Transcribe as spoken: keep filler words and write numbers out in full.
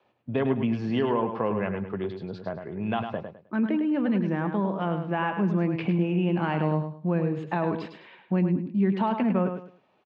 there would be zero programming produced in this country, nothing. I'm thinking of an example of that was when Canadian Idol was out. When you're talking about